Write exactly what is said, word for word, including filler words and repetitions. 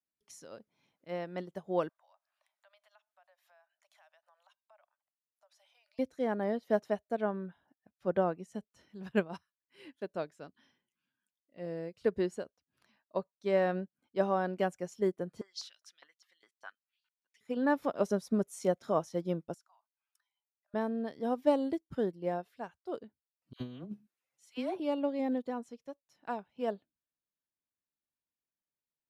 byxor eh, med lite hål på. De är inte lappade för det kräver att någon lappar dem. De ser hyggligt rena ut för jag tvättade dem på dagiset, eller vad det var, för ett tag sedan. Eh, klubbhuset. Och eh, jag har en ganska sliten t-shirt som är lite för liten. Till skillnad från, och sen smutsiga, trasiga gympaskor. Men jag har väldigt prydliga flätor. Mm. Ser hel och ren ut i ansiktet. Ja, ah, hel.